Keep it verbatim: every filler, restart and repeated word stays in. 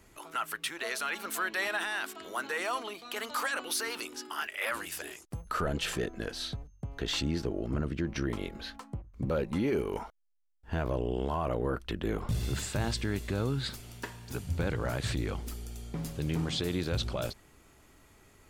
Oh, not for two days, not even for a day and a half. One day only. Get incredible savings on everything. Crunch Fitness, because she's the woman of your dreams. But you have a lot of work to do. The faster it goes, the better I feel. The new Mercedes S-Class.